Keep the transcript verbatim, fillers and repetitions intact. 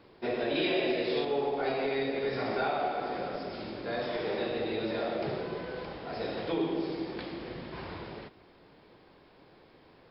Y eso hay que resaltar las dificultades que se hayan tenido hacia, hacia el futuro.